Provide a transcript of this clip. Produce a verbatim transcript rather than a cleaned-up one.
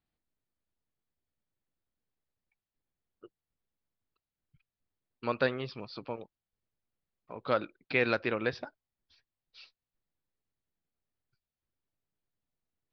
Montañismo, supongo. ¿O cuál? ¿Qué, la tirolesa?